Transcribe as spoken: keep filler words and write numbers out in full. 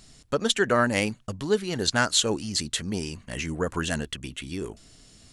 But Mister Darnay, oblivion is not so easy to me as you represent it to be to you.